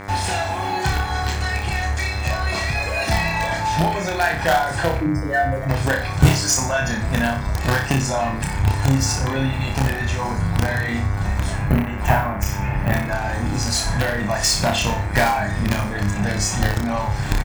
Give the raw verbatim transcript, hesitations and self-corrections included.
What was it like uh, co-producing with Rick? He's just a legend, you know. Rick is um, he's a really unique individual with very unique talents, and uh, he's a very like special guy. You know, there's there's, there's no